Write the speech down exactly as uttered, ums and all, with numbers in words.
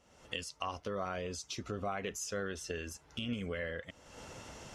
is authorized to provide its services anywhere